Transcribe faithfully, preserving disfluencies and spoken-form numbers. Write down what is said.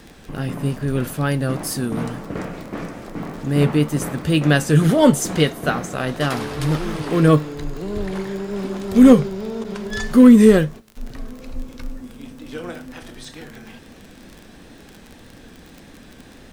I think we will find out soon. Maybe it is the Pigmaster who wants pizza, so I doubt. No. Oh no! Oh no! Go in here! You, you don't have to be scared of me.